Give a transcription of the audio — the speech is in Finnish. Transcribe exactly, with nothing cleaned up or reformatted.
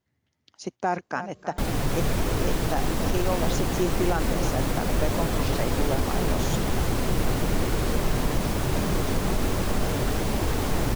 sit tarkkaan, että, että, että ei olla sit siinä tilanteessa, että rupeaa konkursseja tulemaan, jos